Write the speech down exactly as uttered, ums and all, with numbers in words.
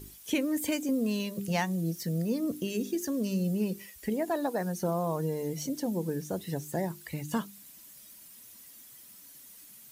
김세진님, 양미수님, 이희숙님이 들려달라고 하면서 네, 신청곡을 써주셨어요. 그래서